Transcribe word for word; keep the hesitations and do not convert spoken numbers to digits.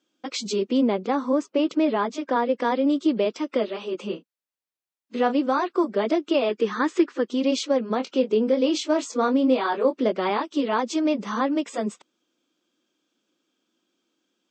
अध्यक्ष जेपी नड्डा होसपेट में राज्य कार्यकारिणी की बैठक कर रहे थे। रविवार को गदग के ऐतिहासिक फकीरेश्वर मठ के दिंगलेश्वर स्वामी ने आरोप लगाया कि राज्य में धार्मिक संस्था